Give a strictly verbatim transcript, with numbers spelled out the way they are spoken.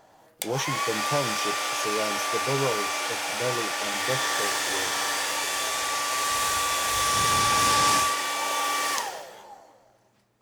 Washington Township surrounds the boroughs of Bellu and Bedfordville.